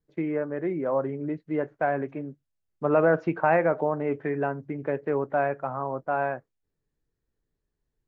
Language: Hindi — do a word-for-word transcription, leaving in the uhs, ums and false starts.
अच्छी है मेरी, और इंग्लिश भी अच्छा है, लेकिन मतलब यार सिखाएगा कौन है फ्रीलांसिंग कैसे होता है, कहाँ होता है।